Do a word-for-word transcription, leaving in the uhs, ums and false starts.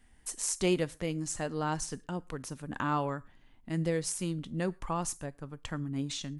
state of things had lasted upwards of an hour, and there seemed no prospect of a termination.